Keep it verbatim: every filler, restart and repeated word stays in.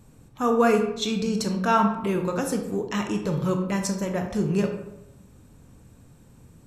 Huawei, G D chấm com đều có các dịch vụ a i tổng hợp đang trong giai đoạn thử nghiệm.